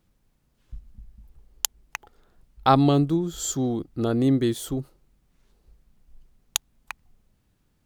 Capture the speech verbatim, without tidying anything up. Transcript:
Amandu su nanimbe su.